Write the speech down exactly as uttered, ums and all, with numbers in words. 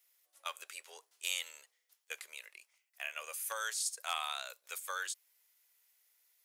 of the people in the community. And I know the first, uh, the first